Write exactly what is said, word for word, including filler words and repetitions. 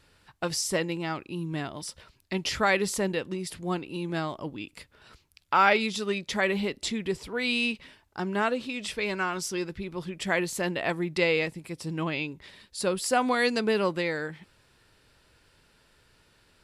of sending out emails and try to send at least one email a week. I usually try to hit two to three. I'm not a huge fan, honestly, of the people who try to send every day. I think it's annoying. So somewhere in the middle there.